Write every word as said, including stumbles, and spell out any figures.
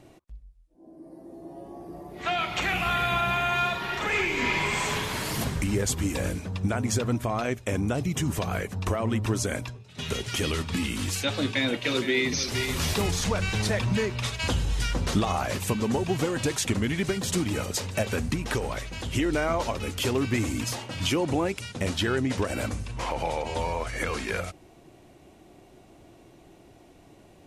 E S P N ninety-seven point five and ninety-two point five proudly present The Killer Bees. Definitely a fan of the Killer Bees. Don't sweat the technique. Live from the Mobile Veritex Community Bank Studios at the Decoy. Here now are the Killer Bees, Joe Blank and Jeremy Branham. Oh, hell yeah.